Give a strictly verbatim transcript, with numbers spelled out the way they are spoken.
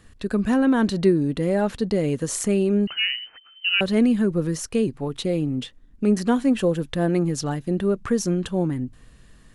to compel a man to do day after day the same without any hope of escape or change means nothing short of turning his life into a prison torment.